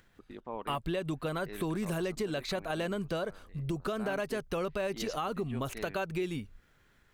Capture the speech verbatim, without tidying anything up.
आपल्या दुकानात चोरी झाल्याचे लक्षात आल्यानंतर दुकानदाराच्या तळपायाची आग मस्तकात गेली.